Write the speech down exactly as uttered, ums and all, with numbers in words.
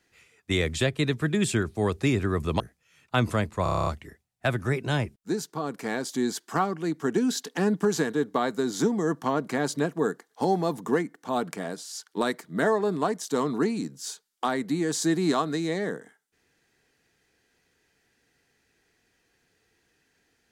the executive producer for Theater of the Mind. I'm Frank Proctor. Have a great night. This podcast is proudly produced and presented by the Zoomer Podcast Network, home of great podcasts like Marilyn Lightstone Reads, Idea City on the Air,